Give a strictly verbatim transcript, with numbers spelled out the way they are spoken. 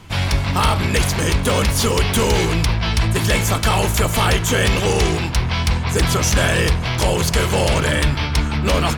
Haben nichts mit uns zu tun, sind längst verkauft für falschen Ruhm, sind so schnell groß geworden, nur noch